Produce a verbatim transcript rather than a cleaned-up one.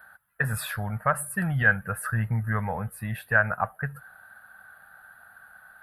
Es ist schon faszinierend, dass Regenwürmer und Seesterne abgetrennte